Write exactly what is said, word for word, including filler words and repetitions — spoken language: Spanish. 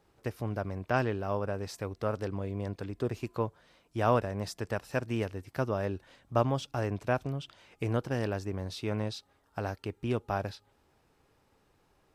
fundamental en la obra de este autor del movimiento litúrgico, y ahora, en este tercer día dedicado a él, vamos a adentrarnos en otra de las dimensiones a la que Pío Pars